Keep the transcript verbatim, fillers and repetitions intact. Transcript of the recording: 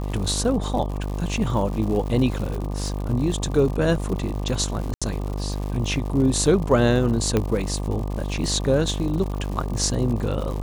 It was so hot that she hardly wore any clothes and used to go barefooted just like the sailors, and she grew so brown and so graceful that she scarcely looked like the same girl.